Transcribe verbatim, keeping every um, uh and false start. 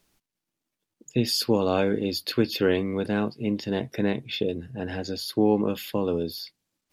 This swallow is twittering without internet connection and has a swarm of followers.